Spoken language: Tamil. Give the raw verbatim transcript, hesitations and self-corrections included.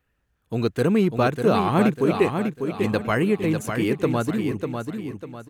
உங்க திறமையை பார்த்து ஆடி போயிட்டு ஆடி போயிட்டு இந்த பழைய டைல்ஸ்க்கு ஏத்த மாதிரி ஏத்த மாதிரி ஏத்த மாதிரி